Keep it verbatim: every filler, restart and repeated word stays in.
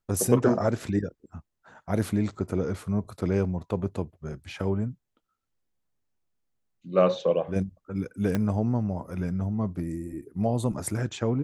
بس انت فكرت. عارف ليه؟ عارف ليه القتال الفنون القتالية مرتبطة ب- بشاولين؟ لا الصراحة. لان لان هم مع... لان هم بي... معظم اسلحة شاولين